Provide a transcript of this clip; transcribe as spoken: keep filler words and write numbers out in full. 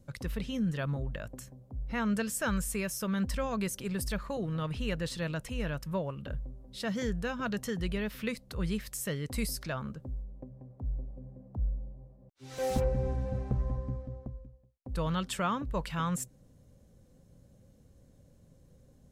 försökte förhindra mordet. Händelsen ses som en tragisk illustration av hedersrelaterat våld. Shahida hade tidigare flytt och gift sig i Tyskland. Donald Trump och hans